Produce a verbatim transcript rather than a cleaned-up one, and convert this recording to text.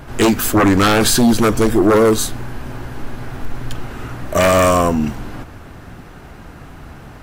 eight forty-nine season, I think it was. Um,